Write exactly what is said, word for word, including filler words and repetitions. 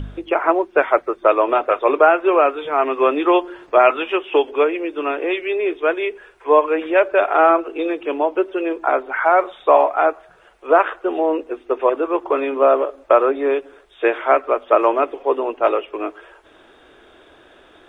این که همون صحت و سلامت هست. حالا بعضیا ورزش همگانی رو ورزش صبحگاهی میدونن، عیبی نیست، ولی واقعیت امر اینه که ما بتونیم از هر ساعت وقتمون استفاده بکنیم و برای صحت و سلامت خودمون تلاش بکنیم.